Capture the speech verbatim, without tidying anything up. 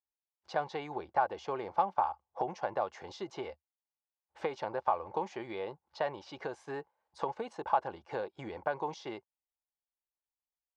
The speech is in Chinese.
将这一伟大的修炼方法红传到全世界。费城的法轮功学员詹妮希克斯从菲茨帕特里克议员办公室